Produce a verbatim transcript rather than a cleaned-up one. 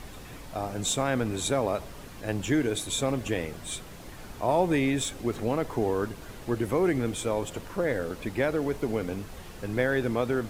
uh, and Simon the Zealot, and Judas the son of James. All these, with one accord, were devoting themselves to prayer together with the women and Mary the mother of